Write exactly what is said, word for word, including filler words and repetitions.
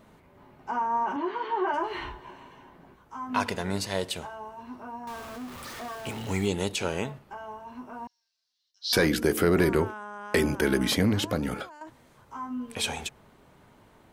Ah, que también se ha hecho. Y muy bien hecho, ¿eh? seis de febrero, en Televisión Española. Eso es.